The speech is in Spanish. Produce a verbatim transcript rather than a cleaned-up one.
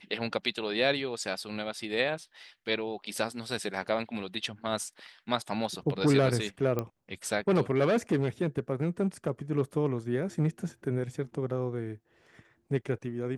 es un capítulo diario, o sea, son nuevas ideas, pero quizás, no sé, se les acaban como los dichos más, más famosos, por decirlo Populares, así. claro. Bueno, Exacto. pues la verdad es que imagínate, para tener tantos capítulos todos los días, sí necesitas tener cierto grado de, de creatividad y